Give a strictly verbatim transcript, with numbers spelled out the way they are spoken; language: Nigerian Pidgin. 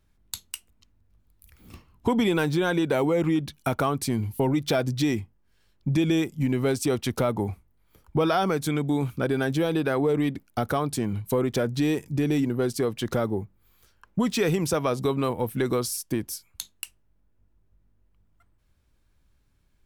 Who be the Nigerian leader wey read accounting for Richard J. Dele University of Chicago? Bola Ahmed Tinubu na the Nigerian leader wey read accounting for Richard J. Dele University of Chicago. Which year him serve as governor of Lagos State?